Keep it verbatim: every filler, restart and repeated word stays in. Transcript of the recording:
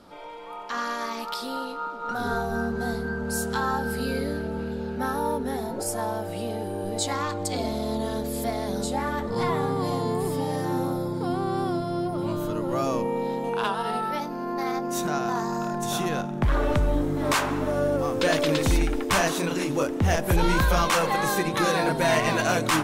I keep moments of you, moments of you, trapped in a film, trapped in a film. One for the road. I remember. Yeah. Back in the sheet, passionately, what happened to me? Found love with the city, good and the bad and the ugly.